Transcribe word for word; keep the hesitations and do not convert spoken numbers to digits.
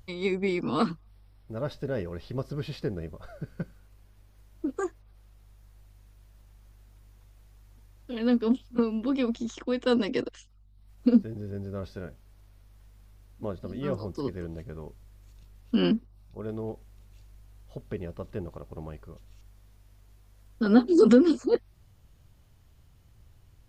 指今。鳴らしてないよ。俺暇つぶししてんの今。あれなんかボキボキ聞こえたんだけど。全然全然鳴らしてない。まあ多分イヤホンつけてるんだけど、うん。俺のほっぺに当たってんのからこのマイクは。なるほどね。